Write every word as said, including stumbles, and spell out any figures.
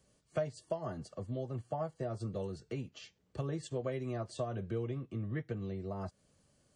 face fines of more than five thousand dollars each. Police were waiting outside a building in Ripponlea last